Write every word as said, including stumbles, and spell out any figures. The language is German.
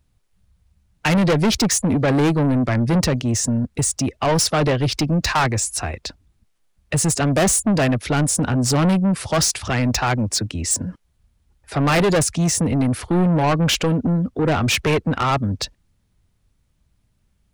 Eine der wichtigsten Überlegungen beim Wintergießen ist die Auswahl der richtigen Tageszeit. Es ist am besten, deine Pflanzen an sonnigen, frostfreien Tagen zu gießen. Vermeide das Gießen in den frühen Morgenstunden oder am späten Abend,